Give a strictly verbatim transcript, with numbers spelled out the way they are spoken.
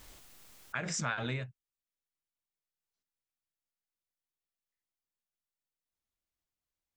عارف اسماعيليه؟